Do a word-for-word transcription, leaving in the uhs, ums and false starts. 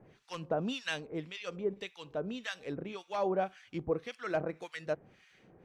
contaminan el medio ambiente, contaminan el río Guaura y, por ejemplo, las recomendaciones